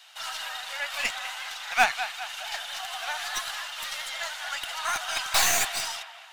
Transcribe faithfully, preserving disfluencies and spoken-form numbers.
Come back.